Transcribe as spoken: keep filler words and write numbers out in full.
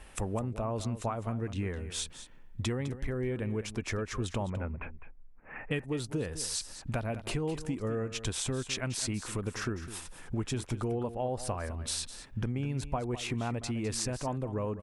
for one thousand five hundred years, during the period in which the Church was dominant. It was this that had killed the urge to search and seek for the truth, which is the goal of all science, the means by which humanity is set on the road